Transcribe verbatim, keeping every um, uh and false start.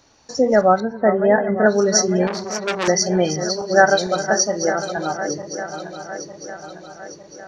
L'equació llavors estaria entre voler ser més o voler ser menys, i la resposta seria bastant òbvia.